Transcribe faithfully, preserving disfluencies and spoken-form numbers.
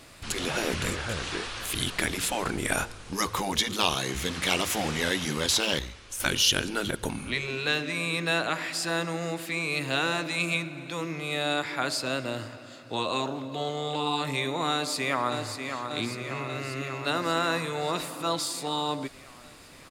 في كاليفورنيا. Recorded live in California, U S A. سجلنا لكم. للذين أحسنوا في هذه الدنيا حسنة وأرض الله واسعة إنما يوفى الصابرين